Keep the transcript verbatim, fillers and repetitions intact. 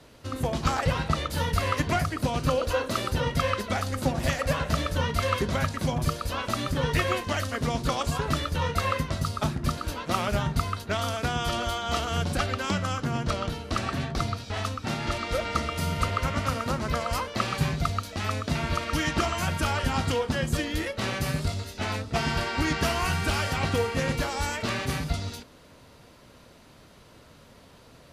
For eye, he bite me for nose, he bite me for head, he bite me for, even bite my blood cause. Ah, na na na na, tell me na na na na, na na na na na. We don't tire to the sea, we don't tire to the die.